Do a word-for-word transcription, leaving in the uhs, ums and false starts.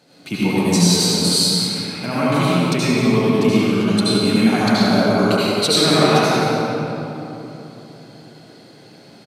people in systems. And I want to keep digging a little bit deeper into the impact of that work. So